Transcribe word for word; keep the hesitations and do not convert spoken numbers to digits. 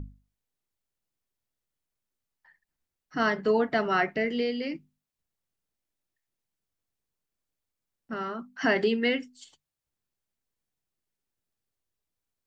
हाँ, दो टमाटर ले ले। हाँ, हरी मिर्च।